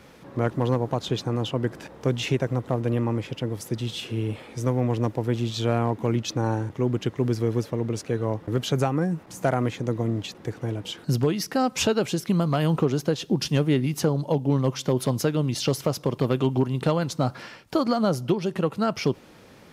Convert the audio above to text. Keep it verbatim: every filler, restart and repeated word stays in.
Bo jak można popatrzeć na nasz obiekt, to dzisiaj tak naprawdę nie mamy się czego wstydzić i znowu można powiedzieć, że okoliczne kluby czy kluby z województwa lubelskiego wyprzedzamy, staramy się dogonić tych najlepszych. Z boiska przede wszystkim mają korzystać uczniowie Liceum Ogólnokształcącego Mistrzostwa Sportowego Górnika Łęczna. To dla nas duży krok naprzód.